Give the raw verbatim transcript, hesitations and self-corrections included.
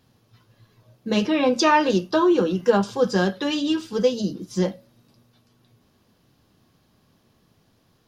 每个人家里都有一个负责堆衣服的椅子。